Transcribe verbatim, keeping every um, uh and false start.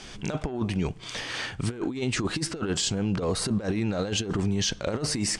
na południu. W ujęciu historycznym do Syberii należy również rosyjski